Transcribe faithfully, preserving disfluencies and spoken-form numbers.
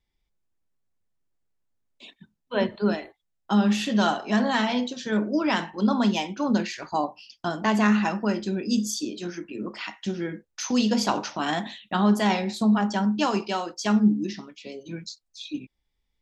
对对，呃，是的，原来就是污染不那么严重的时候，嗯、大家还会就是一起，就是比如开，就是出一个小船，然后在松花江钓一钓江鱼什么之类的，就是去。